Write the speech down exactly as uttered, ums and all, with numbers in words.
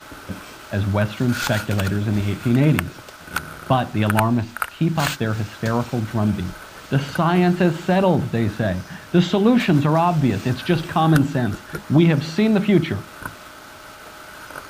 as Western speculators in the eighteen eighties. But the alarmists keep up their hysterical drumbeat. The science is settled, they say. The solutions are obvious. It's just common sense. We have seen the future.